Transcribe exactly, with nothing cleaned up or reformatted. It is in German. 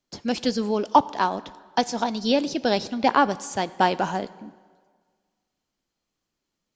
möchte sowohl Opt-out als auch eine jährliche Berechnung der Arbeitszeit beibehalten.